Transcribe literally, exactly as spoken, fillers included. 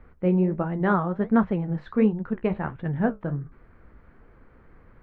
They knew by now that nothing in the screen could get out and hurt them.